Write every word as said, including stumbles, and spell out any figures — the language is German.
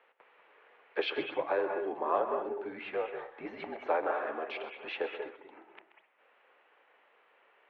Er schrieb vor allem Romane und Bücher, die sich mit seiner Heimatstadt beschäftigten.